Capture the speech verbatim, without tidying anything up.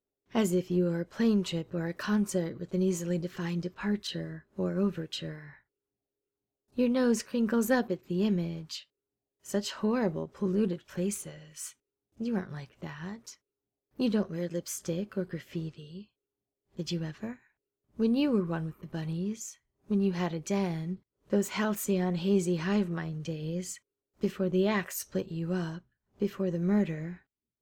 as if you were a plane trip or a concert with an easily defined departure or overture. Your nose crinkles up at the image. Such horrible, polluted places. You aren't like that. You don't wear lipstick or graffiti. Did you ever? When you were one with the bunnies, when you had a den, those halcyon hazy hive mind days, before the axe split you up, before the murder,